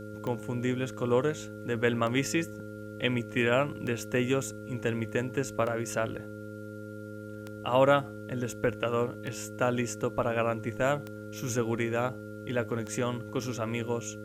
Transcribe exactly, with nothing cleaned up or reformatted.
confundibles colores de Belmavizit emitirán destellos intermitentes para avisarle. Ahora el despertador está listo para garantizar su seguridad y la conexión con sus amigos